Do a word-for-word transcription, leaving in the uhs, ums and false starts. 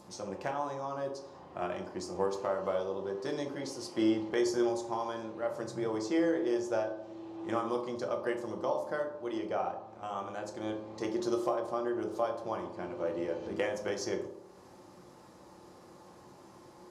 some of the cowling on it, uh, increased the horsepower by a little bit, didn't increase the speed. Basically the most common reference we always hear is that, you know, I'm looking to upgrade from a golf cart, what do you got? Um, and that's going to take you to the five hundred or the five twenty kind of idea. Again, it's basically